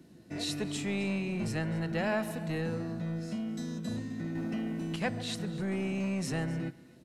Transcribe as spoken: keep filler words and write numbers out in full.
Catch the trees and the daffodils, catch the breeze and